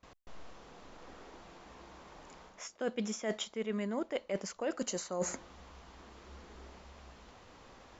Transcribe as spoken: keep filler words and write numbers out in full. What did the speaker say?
сто пятьдесят четыре минуты это сколько часов